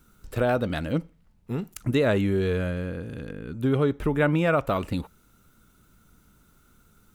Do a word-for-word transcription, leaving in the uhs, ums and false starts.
träder med nu. Mm. Det är ju, du har ju programmerat allting